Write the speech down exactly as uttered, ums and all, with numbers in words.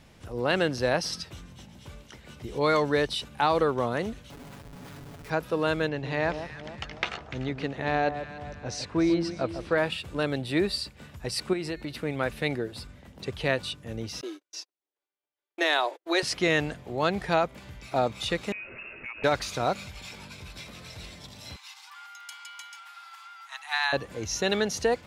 lemon zest, the oil-rich outer rind. Cut the lemon in half, and you can add a squeeze of fresh lemon juice. I squeeze it between my fingers to catch any seeds. Now, whisk in one cup of chicken duck stock and add a cinnamon stick,